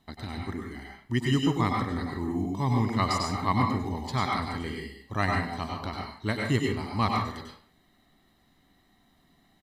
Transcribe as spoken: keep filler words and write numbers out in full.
ทหารเรือวิทยุเพื่อความตระหนักรู้ข้อมูลข่าวสารความมั่นคงของชาติทางทะเลรายงานข่าวอากาศและเทียบเวลามาตรฐาน